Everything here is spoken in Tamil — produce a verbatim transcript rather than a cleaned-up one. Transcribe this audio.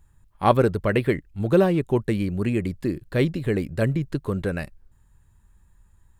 அவரது படைகள் முகலாயக் கோட்டையை முறியடித்து கைதிகளை தண்டித்துக் கொன்றன.